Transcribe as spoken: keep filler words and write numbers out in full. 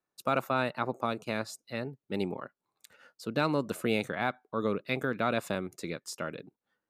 Spotify, Apple Podcasts, and many more. So download the free Anchor app or go to anchor dot f m to get started.